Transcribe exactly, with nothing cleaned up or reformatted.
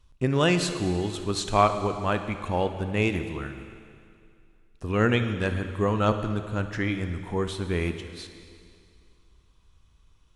In lay schools was taught what might be called the native learning, the learning that had grown up in the country in the course of ages.